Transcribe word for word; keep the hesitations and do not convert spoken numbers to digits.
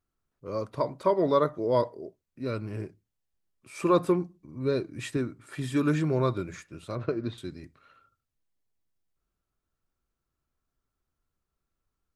Ya tam tam olarak o, o- yani suratım ve işte fizyolojim ona dönüştü. Sana öyle söyleyeyim.